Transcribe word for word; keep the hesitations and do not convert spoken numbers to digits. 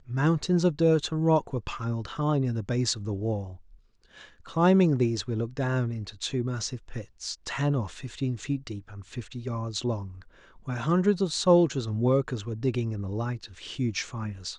Mountains of dirt and rock were piled high near the base of the wall. Climbing these, we looked down into two massive pits, ten or fifteen feet deep and fifty yards long, where hundreds of soldiers and workers were digging in the light of huge fires.